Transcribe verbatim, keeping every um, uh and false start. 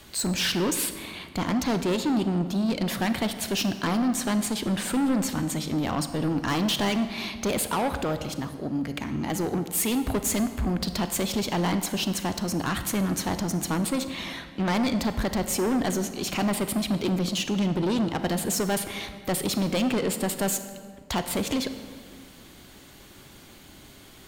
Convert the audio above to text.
Zum Schluss der Anteil derjenigen, die in Frankreich zwischen einundzwanzig und fünfundzwanzig in die Ausbildung einsteigen, der ist auch deutlich nach oben gegangen. Also um zehn Prozentpunkte tatsächlich allein zwischen zweitausendachtzehn und zweitausendzwanzig. Meine Interpretation, also ich kann das jetzt nicht mit irgendwelchen Studien belegen, aber das ist sowas, dass ich mir denke, ist, dass das tatsächlich